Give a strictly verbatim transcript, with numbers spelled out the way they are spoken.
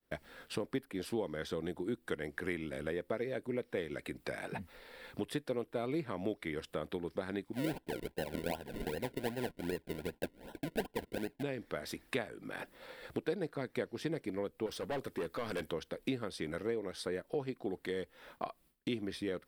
Se on pitkin Suomea, se on niin kuin ykkönen grilleillä ja pärjää kyllä teilläkin täällä. Mm. Mutta sitten on tämä lihamuki, josta on tullut vähän niin kuin muhkeita täällä Lähdellä. Ja näkyy monesti miettinyt, että mitä kohta nyt näin pääsi käymään. Mutta ennen kaikkea, kun sinäkin olet tuossa valtatie kaksitoista ihan siinä reunassa ja ohi kulkee a- ihmisiä,